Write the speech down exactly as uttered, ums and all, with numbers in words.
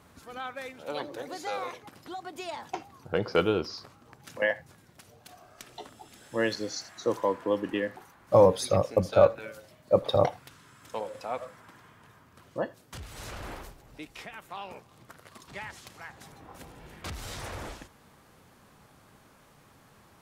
I don't think so. I think that is. Where? Where is this so-called Globadier? Oh, up top. Up top. There. Up top. Oh, up top? What? Be careful! Gas rat!